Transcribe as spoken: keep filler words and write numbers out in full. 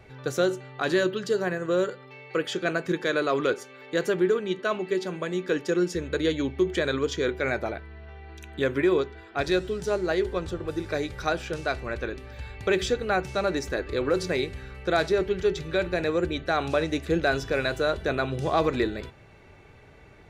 तसंच अजय अतुलच्या गाण्यांवर प्रेक्षकांना थिरकायला लावलंच. याचा video Nita Mukesh Ambani cultural centre या युट्यूब चॅनलवर शेअर करण्यात आला. या व्हिडिओत अजय अतुलचा लाईव्ह कॉन्सर्टमधील काही खास क्षण दाखवण्यात आले. प्रेक्षक नाचताना दिसत आहेत. एवढंच नाही तर अजय अतुलच्या झिंगाट गाण्यावर नीता अंबानी देखील डान्स करण्याचा त्यांना मोह आवरलेला नाही.